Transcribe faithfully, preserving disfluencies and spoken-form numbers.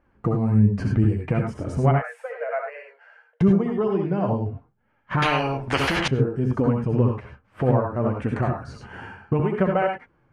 going to be against us. And when I say that, I mean, do we really know how the future is going to look for electric cars? When we come back,